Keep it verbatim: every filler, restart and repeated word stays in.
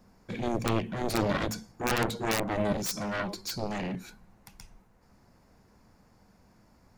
In the underlined, round robin is allowed to leave.